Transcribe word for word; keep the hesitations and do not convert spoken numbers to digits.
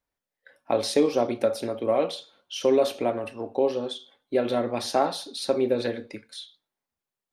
Els seus hàbitats naturals són les planes rocoses i els herbassars semidesèrtics.